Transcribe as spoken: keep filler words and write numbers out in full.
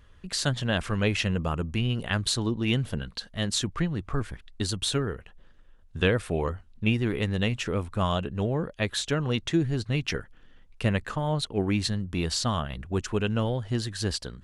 Such an affirmation about a being absolutely infinite and supremely perfect is absurd. Therefore, neither in the nature of God nor externally to his nature can a cause or reason be assigned which would annul his existence.